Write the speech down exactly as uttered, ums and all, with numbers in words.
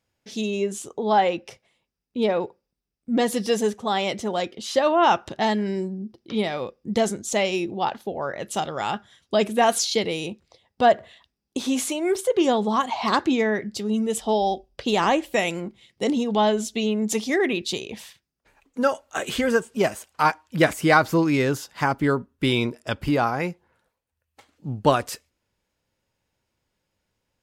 He's like, you know, messages his client to like show up and, you know, doesn't say what for, et cetera. Like, that's shitty. But he seems to be a lot happier doing this whole P I thing than he was being security chief. No, uh, here's a, yes, I, yes, he absolutely is happier being a P I, but